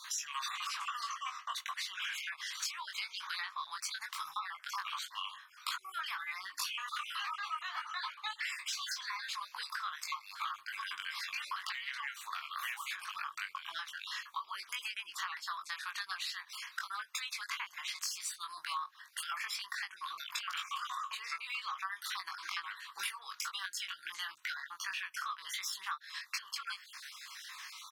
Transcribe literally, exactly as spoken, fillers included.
不行吗？不是不是，其实我觉得你回来访，我记得他普通话不太好说。他们有两人，其实上次来了什么贵客了这里啊？对对对，我感觉岳父来了，岳父也不来。我我那天跟你开玩笑，我在说真的是可能追求太太是其次的目标，主要是先看这种这样的。因为老丈人太难看了，我觉得我特别要接着跟大家表达，就是特别是欣赏拯救了你。